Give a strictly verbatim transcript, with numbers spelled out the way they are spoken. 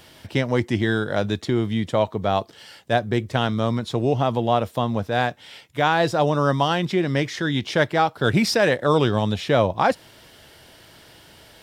I can't wait to hear uh, the two of you talk about that big time moment. So we'll have a lot of fun with that. Guys, I want to remind you to make sure you check out Kurt. He said it earlier on the show. I